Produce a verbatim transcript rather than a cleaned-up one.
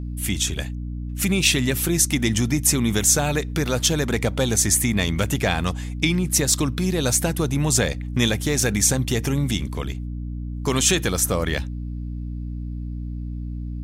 Difficile. Finisce gli affreschi del Giudizio Universale per la celebre Cappella Sistina in Vaticano e inizia a scolpire la statua di Mosè nella chiesa di San Pietro in Vincoli. Conoscete la storia?